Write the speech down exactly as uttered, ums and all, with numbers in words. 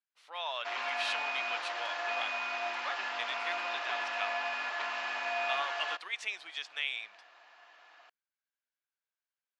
fraud if you've shown me what you are. Right. Right. And then here come the Dallas Cowboys. Um, of the three teams we just named,